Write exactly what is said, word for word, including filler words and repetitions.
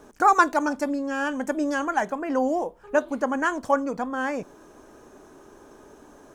ก็มันกำลังจะมีงานมันจะมีงานเมื่อไหร่ก็ไม่รู้แล้วคุณจะมานั่งทนอยู่ทำไม